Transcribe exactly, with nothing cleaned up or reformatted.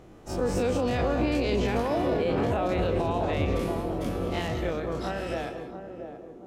For social networking in general, it's always evolving, and I feel like we're part of that.